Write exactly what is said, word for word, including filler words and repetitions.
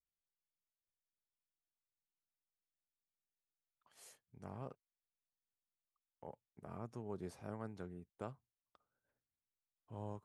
나, 어, 나도 어제 사용한 적이 있다? 어,